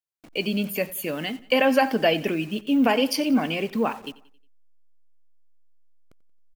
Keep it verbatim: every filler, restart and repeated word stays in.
ed iniziazione era usato dai druidi in varie cerimonie rituali.